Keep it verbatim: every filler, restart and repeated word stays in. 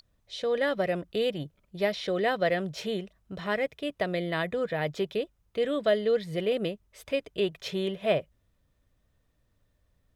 शोलावरम एरी या शोलावरम झील भारत के तमिलनाडु राज्य के तिरुवल्लुर ज़िले में स्थित एक झील है।